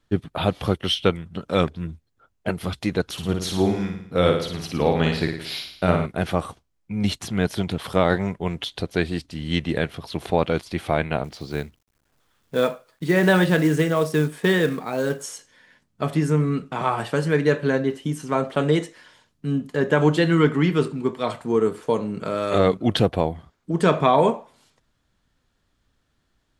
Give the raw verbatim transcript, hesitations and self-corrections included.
hat praktisch dann ähm, einfach die dazu gezwungen, äh, zumindest lawmäßig, ähm, einfach nichts mehr zu hinterfragen und tatsächlich die Jedi einfach sofort als die Feinde anzusehen. Ja, ich erinnere mich an die Szene aus dem Film, als auf diesem, ah, ich weiß nicht mehr, wie der Planet hieß, es war ein Planet, und, äh, da wo General Grievous umgebracht wurde von Äh, ähm, Utapau. Utapau.